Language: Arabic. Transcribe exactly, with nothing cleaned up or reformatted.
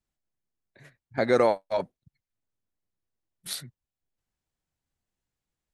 حاجة رعب.